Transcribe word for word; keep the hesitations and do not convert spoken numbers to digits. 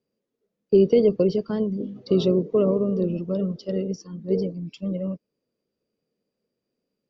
Iri tegeko rishya kandi rije gukuraho urundi rujijo rwari mu cyari risanzwe rigenga imicungire y'umutungo